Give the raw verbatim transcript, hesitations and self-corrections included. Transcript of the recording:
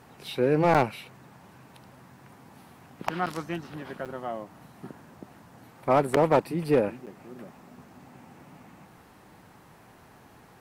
Trzymasz. Trzymasz, bo zdjęcie się nie wykadrowało. Patrz, zobacz, idzie. Idzie, kurde.